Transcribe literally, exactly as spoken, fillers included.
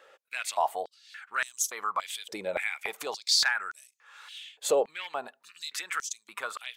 That's awful. Rams favored by fifteen and a half. It feels like Saturday. So, Millman, it's interesting because I